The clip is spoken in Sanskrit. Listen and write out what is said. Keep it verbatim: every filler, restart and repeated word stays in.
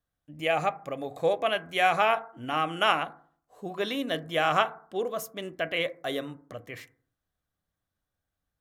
नद्याः प्रमुखोपनद्याः नाम्ना हुगलीनद्याः पूर्वस्मिन् तटे अयं प्रतिष्ठितः।